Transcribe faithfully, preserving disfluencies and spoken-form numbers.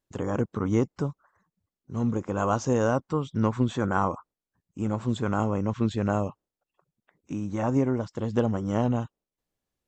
entregar el proyecto. No, hombre, que la base de datos no funcionaba. Y no funcionaba y no funcionaba. Y ya dieron las tres de la mañana